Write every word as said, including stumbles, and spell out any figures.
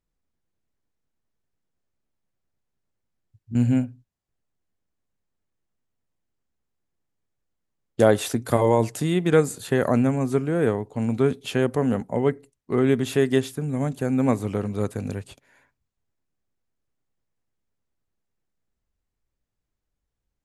Hı hı. Ya işte kahvaltıyı biraz şey annem hazırlıyor ya, o konuda şey yapamıyorum. Ama öyle bir şeye geçtiğim zaman kendim hazırlarım zaten direkt.